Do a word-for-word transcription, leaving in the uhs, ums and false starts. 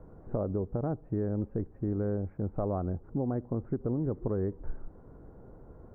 sala de operație, în secțiile și în saloane. Vom mai construi pe lângă proiect